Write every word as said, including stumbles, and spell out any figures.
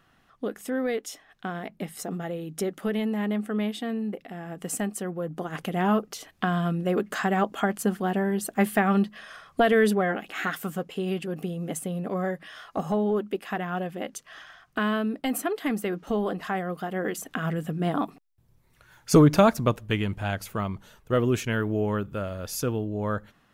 look through it. Uh, if somebody did put in that information, uh, the censor would black it out. Um, they would cut out parts of letters. I found letters where like half of a page would be missing or a whole would be cut out of it. Um, and sometimes they would pull entire letters out of the mail. So we talked about the big impacts from the Revolutionary War, the Civil War.